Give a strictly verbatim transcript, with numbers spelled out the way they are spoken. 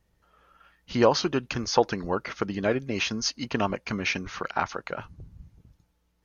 He also did consulting work for the United Nations Economic Commission for Africa.